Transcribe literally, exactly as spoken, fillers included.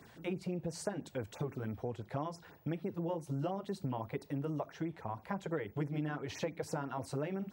eighteen percent of total imported cars, making it the world's largest market in the luxury car category. With me now is Sheikh Ghassan Al Suleiman,